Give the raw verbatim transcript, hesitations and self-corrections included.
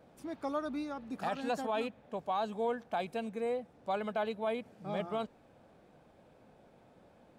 इसमें कलर अभी आप दिखा रहे हैं Atlas white, topaz gold, Titan grey, Perl metallic white, made bronze.